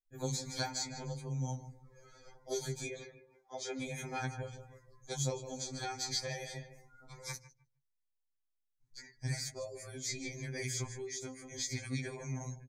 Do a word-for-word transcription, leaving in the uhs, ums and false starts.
De concentratie van het hormoon. Omgekeerd, als er meer gemaakt wordt, dan zal de concentratie stijgen. Rechtsboven zie je in de weefselvloeistof een steroïdehormoon.